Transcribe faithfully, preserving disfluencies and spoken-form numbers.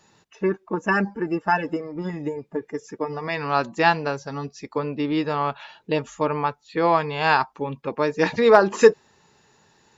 Cerco sempre di fare team building perché secondo me in un'azienda se non si condividono le informazioni, eh, appunto, poi si arriva al